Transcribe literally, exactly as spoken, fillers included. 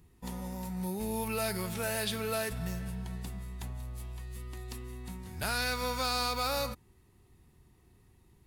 Move like a flash of lightning, knife of our